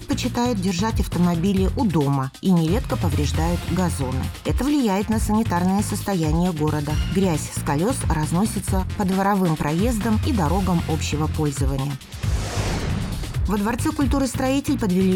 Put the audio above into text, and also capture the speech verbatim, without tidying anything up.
предпочитают держать автомобили у дома и нередко повреждают газоны. Это влияет на санитарное состояние города. Грязь с колес разносится по дворовым проездам и дорогам общего пользования. Во Дворце культуры «Строитель» подвели